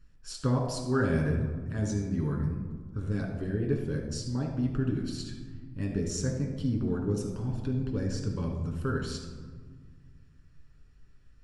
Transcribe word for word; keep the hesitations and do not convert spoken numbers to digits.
Stops were added, as in the organ, that varied effects might be produced, and a second keyboard was often placed above the first.